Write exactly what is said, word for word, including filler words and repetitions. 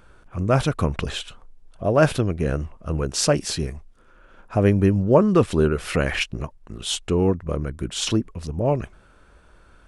And that accomplished, I left him again and went sightseeing, having been wonderfully refreshed and restored by my good sleep of the morning.